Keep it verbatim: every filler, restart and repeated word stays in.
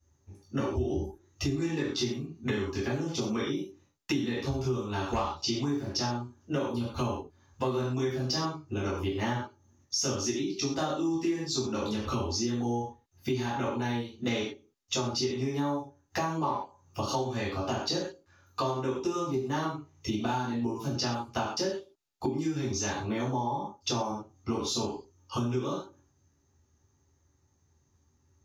Đậu hũ thì nguyên liệu chính đều từ các nước châu Mỹ, tỷ lệ thông thường là khoảng chín mươi phần trăm đậu nhập khẩu và gần mười phần trăm là đậu Việt Nam. Sở dĩ chúng ta ưu tiên dùng đậu nhập khẩu giê em ô vì hạt đậu này đẹp, tròn trịa như nhau, căng mọng và không hề có tạp chất. Còn đậu tương Việt Nam thì ba đến bốn phần trăm tạp chất, cũng như hình dạng méo mó, tròn, lộn xộn hơn nữa.